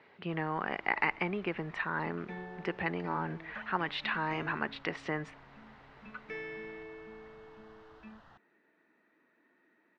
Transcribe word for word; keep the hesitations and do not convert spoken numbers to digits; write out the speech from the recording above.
You know, at any given time, depending on how much time, how much distance